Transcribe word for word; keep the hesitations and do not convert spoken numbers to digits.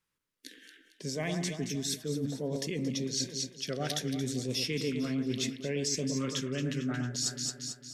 Designed to produce film-quality images, Gelato uses a shading language very similar to RenderMan's.